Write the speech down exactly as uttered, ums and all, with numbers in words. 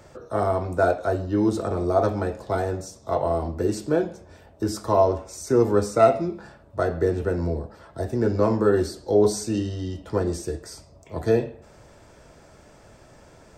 um, that I use on a lot of my clients' um, basement is called Silver Satin by Benjamin Moore. I think the number is O C twenty-six, okay?